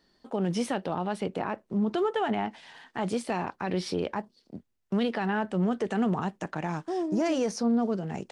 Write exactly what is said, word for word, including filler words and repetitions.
この時差と合わせて、あ、もともとはね、あ、時差あるし、あ、無理かなと思ってたのもあったから、うん、いやいや、そんなことないと。